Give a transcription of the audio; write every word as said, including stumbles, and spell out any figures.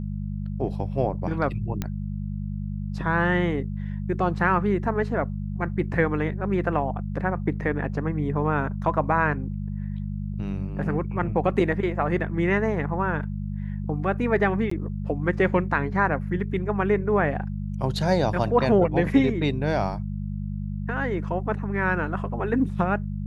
โอ้เขาโหดว่ะคือแบบ เกมบนอ่ะใช่คือตอนเช้าอะพี่ถ้าไม่ใช่แบบวันปิดเทอมอะไรเงี้ยก็มีตลอดแต่ถ้าแบบปิดเทอมเนี่ยอาจจะไม่มีเพราะว่าเขากลับบ้านอืแต่สมมติวันปกมตินะพี่เสาร์อาทิตย์อะมีแน่ๆเพราะว่าผมปาร์ตี้ประจำพี่ผมไปเจอคนต่างชาติแบบฟิลิปปินส์ก็มาเล่นด้วยอะเอาใช่เหรอขอนแล้วโคตรโหแก่นเป็นดเลยพี่พวกฟิลิปปินส์ด้วยเหรอใช่เขามาทำงานอะแล้วเขาก็มาเล่นบาส